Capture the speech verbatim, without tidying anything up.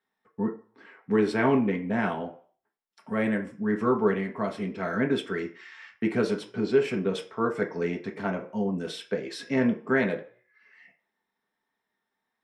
re- resounding now, right, and reverberating across the entire industry because it's positioned us perfectly to kind of own this space. And granted,